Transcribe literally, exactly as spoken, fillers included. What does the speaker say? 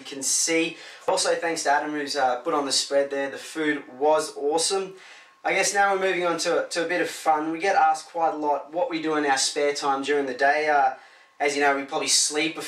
You can see. Also thanks to Adam who's uh, put on the spread there. The food was awesome. I guess now we're moving on to, to a bit of fun. We get asked quite a lot what we do in our spare time during the day. Uh, as you know, we probably sleep a